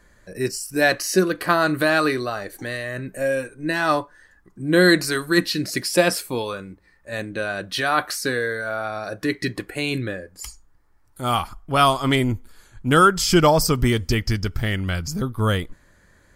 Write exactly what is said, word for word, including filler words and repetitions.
It's that Silicon Valley life, man. Uh, now, nerds are rich and successful, and and uh, jocks are uh, addicted to pain meds. Ah, well, I mean, nerds should also be addicted to pain meds. They're great.